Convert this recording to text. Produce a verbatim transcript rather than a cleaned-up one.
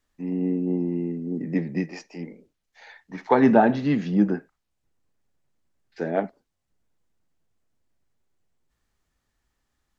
de, de, de, de, de qualidade de vida, certo?